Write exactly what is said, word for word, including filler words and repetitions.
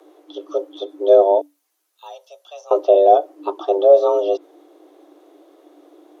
L'écoute neuro a été présentée le après deux ans de gestation.